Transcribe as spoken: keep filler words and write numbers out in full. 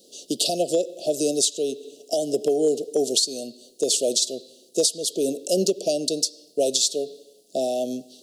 You cannot have the industry on the board overseeing this register. This must be an independent register. Um,